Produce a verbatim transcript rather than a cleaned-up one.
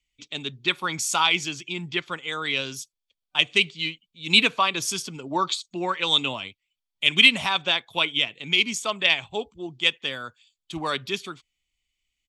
and the differing sizes in different areas, I think you you need to find a system that works for Illinois. And we didn't have that quite yet. And maybe someday I hope we'll get there to where a district